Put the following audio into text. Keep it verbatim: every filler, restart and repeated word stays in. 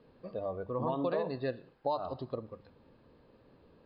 হবে গ্রহণ করে নিজের পথ অতিক্রম করতে হবে।